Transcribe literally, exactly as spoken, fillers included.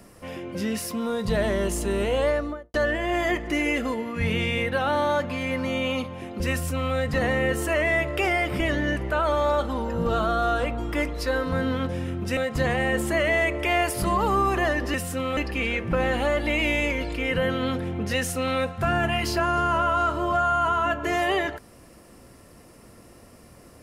जिस्म जैसे मचलती हुई रागिनी, जिस्म जैसे के खिलता हुआ एक चमन, जैसे के सूरज जिस्म की पहली किरण, जिस्म तरशा हुआ दिल।